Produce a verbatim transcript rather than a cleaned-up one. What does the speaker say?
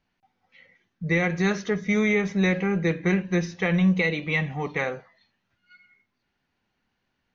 There just a few years later they built this stunning Caribbean hotel.